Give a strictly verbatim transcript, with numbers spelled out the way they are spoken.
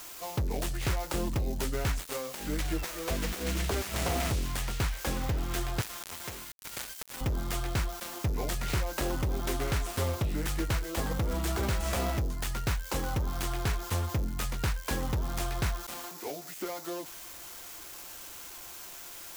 Don't be shy, girl, go bonanza. Shake your body like a penny pie. Don't be shy, girl, go bonanza. Shake your body like a penny pie. Don't be shy, girl.